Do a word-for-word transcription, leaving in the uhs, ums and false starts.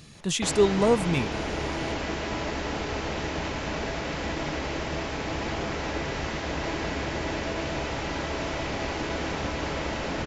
Does she still love me?